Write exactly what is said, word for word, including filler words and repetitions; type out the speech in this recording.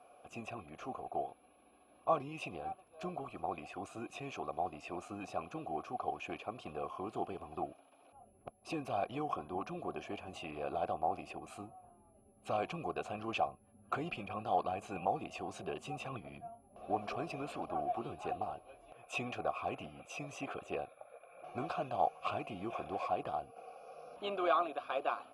金枪鱼出口国。二零一七年，中国与毛里求斯签署了毛里求斯向中国出口水产品的合作备忘录。现在也有很多中国的水产企业来到毛里求斯，在中国的餐桌上可以品尝到来自毛里求斯的金枪鱼。我们船行的速度不断减慢，清澈的海底清晰可见，能看到海底有很多海胆。印度洋里的海胆